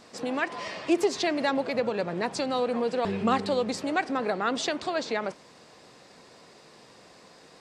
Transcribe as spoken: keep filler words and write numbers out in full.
მიმართ იცით ჩემი დამოკიდებულება ნაციონალური მოძრაობის მმართველობის მიმართ, მაგრამ ამ შემთხვევაში ამას